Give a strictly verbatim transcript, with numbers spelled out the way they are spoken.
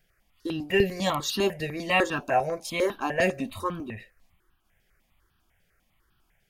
Il devient chef de village à part entière à l'âge de trente-deux.